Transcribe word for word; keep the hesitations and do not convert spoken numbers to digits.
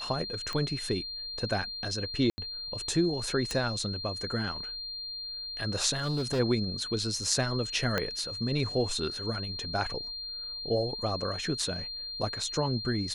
height of twenty feet to that, as it appeared, of two or three thousand above the ground. And the sound of their wings was as the sound of chariots of many horses running to battle, or rather I should say, like a strong breeze